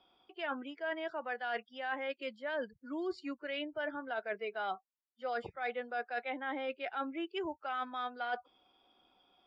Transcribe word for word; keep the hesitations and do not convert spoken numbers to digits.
कि अमेरिका ने खबरदार किया है कि जल्द रूस यूक्रेन पर हमला कर देगा। जॉर्ज फ्राइडनबर्ग का कहना है कि अमेरिकी हुक्काम मामलात